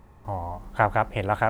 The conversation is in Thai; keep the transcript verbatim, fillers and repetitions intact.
อ๋อครับครับเห็นแล้วครับ